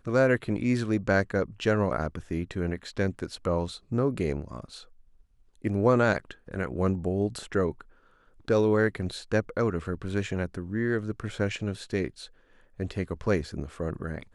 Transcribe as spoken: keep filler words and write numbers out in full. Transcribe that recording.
The latter can easily back up general apathy to an extent that spells no game loss. In one act, and at one bold stroke, Delaware can step out of her position at the rear of the procession of states and take a place in the front rank.